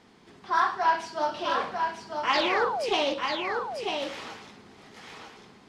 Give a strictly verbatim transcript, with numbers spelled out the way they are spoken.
Pop Rocks volcano. Pop Rocks volcano. I will take. I will take.